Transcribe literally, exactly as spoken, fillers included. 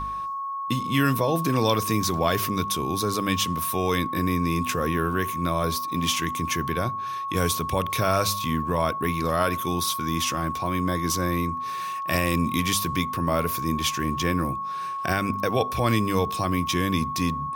You're involved in a lot of things away from the tools. As I mentioned before and in the intro, you're a recognised industry contributor. You host a podcast, you write regular articles for the Australian Plumbing magazine, and you're just a big promoter for the industry in general. Um, at what point in your plumbing journey did